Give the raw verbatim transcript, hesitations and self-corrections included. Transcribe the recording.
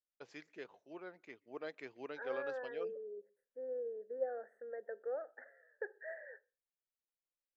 Decir que juran, que juran, que juran que hablan español. Ay, sí, Dios, me tocó